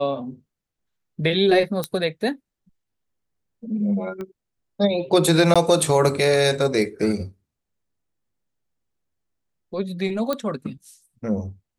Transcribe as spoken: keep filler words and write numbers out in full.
Daily life में उसको देखते हैं। नहीं, कुछ दिनों को छोड़ के तो देखते ही हैं। कुछ दिनों को छोड़ के। हम्म।